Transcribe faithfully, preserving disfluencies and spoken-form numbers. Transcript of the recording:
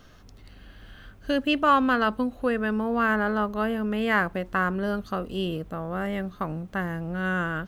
คือพี่บอมมาเราเพิ่งคุยไปเมื่อวานแล้วเราก็ยังไม่อยากไปตามเรื่องเขาอีกแต่ว่ายังของแต่งอ่ะ